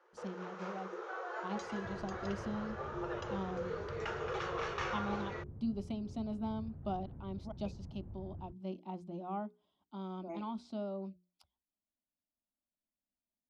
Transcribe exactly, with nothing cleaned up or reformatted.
Same level, like, I sing just like they sing. Um, I may not do the same sin as them, but I'm s Right. just as capable of they as they are. Um, and Right. also